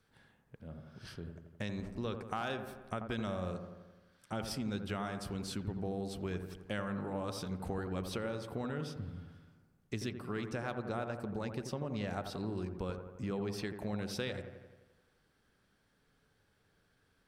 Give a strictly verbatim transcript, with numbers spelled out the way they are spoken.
Yeah. And look, I've I've been a I've seen the Giants win Super Bowls with Aaron Ross and Corey Webster as corners. Mm-hmm. Is it great to have a guy that could blanket someone? Yeah, absolutely. But you always hear corners say,